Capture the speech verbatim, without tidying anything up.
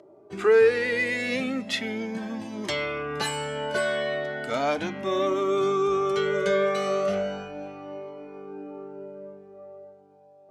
praying to God above.